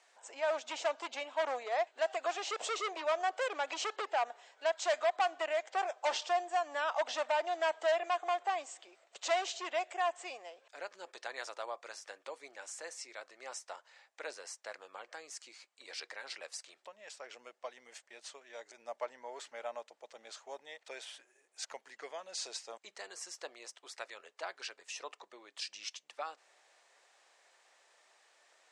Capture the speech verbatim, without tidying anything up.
Ja już dziesiąty dzień choruję, dlatego że się przeziębiłam na termach i się pytam, dlaczego pan dyrektor oszczędza na ogrzewaniu na termach maltańskich, w części rekreacyjnej. Radna pytania zadała prezydentowi na sesji Rady Miasta. Prezes Term Maltańskich Jerzy Krężlewski. To nie jest tak, że my palimy w piecu i jak napalimy o ósmej rano, to potem jest chłodniej. To jest skomplikowany system. I ten system jest ustawiony tak, żeby w środku były trzydzieści dwa